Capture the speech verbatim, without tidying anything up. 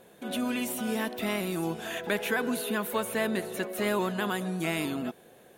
Julie see a train, but troubles you for seven, so tell no man.